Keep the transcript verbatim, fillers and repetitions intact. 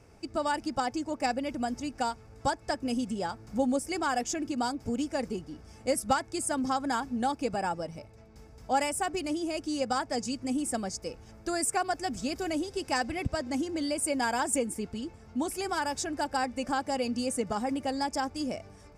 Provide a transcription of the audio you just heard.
अजित पवार की पार्टी को कैबिनेट मंत्री का पद तक नहीं दिया, वो मुस्लिम आरक्षण की मांग पूरी कर देगी, इस बात की संभावना नौ के बराबर है। और ऐसा भी नहीं है कि ये बात अजीत नहीं समझते, तो इसका मतलब ये तो नहीं कि कैबिनेट पद नहीं मिलने से नाराज एनसीपी मुस्लिम आरक्षण का कार्ड दिखाकर एनडीए से बाहर निकलना चाहती है।